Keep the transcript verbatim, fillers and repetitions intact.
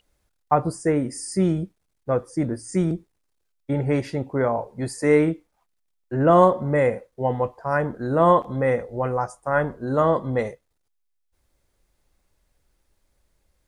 how to say si, not si, the si in Haitian Creole. You say l'an mais one more time, l'an mais one last time, l'an mais.